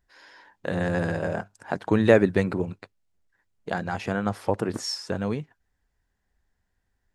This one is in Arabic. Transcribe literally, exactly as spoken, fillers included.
آه هتكون لعب البينج بونج. يعني عشان انا في فترة الثانوي